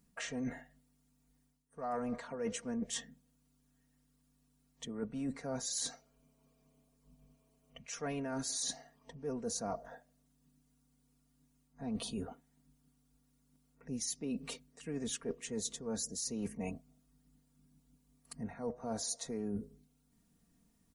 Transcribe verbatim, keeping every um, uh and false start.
for our encouragement, to rebuke us, to train us, to build us up. Thank you. Please speak through the Scriptures to us this evening and help us to